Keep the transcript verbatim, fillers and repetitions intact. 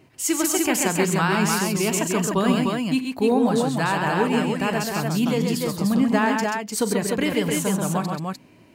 Se você, Se você quer saber, quer saber mais sobre essa campanha, campanha e como ajudar a orientar as famílias de sua comunidade sobre a prevenção da morte,